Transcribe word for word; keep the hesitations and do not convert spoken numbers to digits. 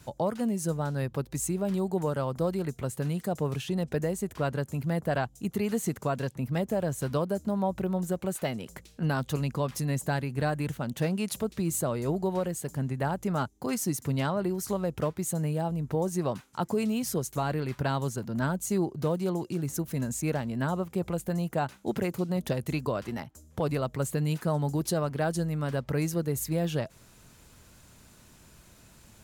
Organizovano je potpisivanje ugovora o dodjeli plastenika površine pedeset kvadratnih metara i trideset kvadratnih metara sa dodatnom opremom za plastenik. Načelnik općine Stari Grad Irfan Čengić potpisao je ugovore sa kandidatima koji su ispunjavali uslove propisane javnim pozivom, a koji nisu ostvarili pravo za donaciju, dodjelu ili sufinansiranje nabavke plastenika u prethodne četiri godine. Podjela plastenika omogućava građanima da proizvode svježe,